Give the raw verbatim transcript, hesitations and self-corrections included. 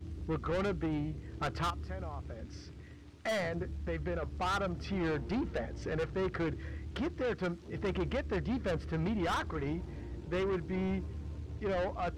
were going to be a top ten offense, and they've been a bottom tier defense. And if they could get their to, if they could get their defense to mediocrity, they would be, you know, a